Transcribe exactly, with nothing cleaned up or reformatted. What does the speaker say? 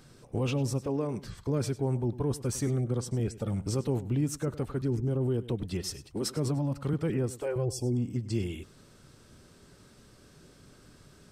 Уважал за талант, в классику он был просто сильным гроссмейстером, зато в Блиц как-то входил в мировые топ десять. Высказывал открыто и отстаивал свои идеи.